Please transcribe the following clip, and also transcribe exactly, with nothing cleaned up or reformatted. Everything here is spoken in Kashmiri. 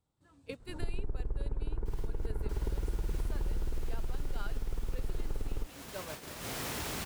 ابتدائي برطانوي منتظم صدر یا بنگال پریزیڈنسی ہند گورنر